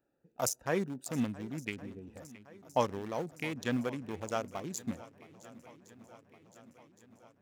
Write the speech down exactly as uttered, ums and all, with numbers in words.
अस्थायी रूप से मंजूरी दे दी गई है और रोल आउट के जनवरी दो हज़ार बाईस में